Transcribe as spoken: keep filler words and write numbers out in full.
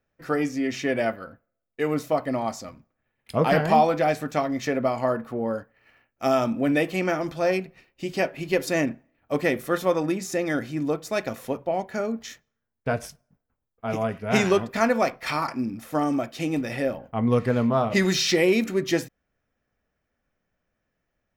craziest shit ever. It was fucking awesome. Okay. I apologize for talking shit about hardcore. Um, when they came out and played, he kept he kept saying, okay, first of all, the lead singer, he looked like a football coach. That's, I he, like that. He looked kind of like Cotton from uh, King of the Hill. I'm looking him up. He was shaved with just